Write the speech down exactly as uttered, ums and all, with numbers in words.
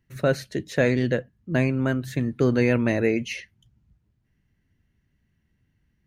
first child nine months into their marriage.